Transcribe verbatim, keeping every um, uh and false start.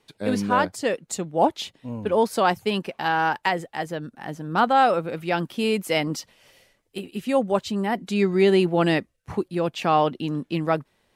And, it was hard uh, to, to watch, mm. but also I think uh, as as a as a mother of, of young kids, and if you're watching that, do you really want to put your child in, in rugby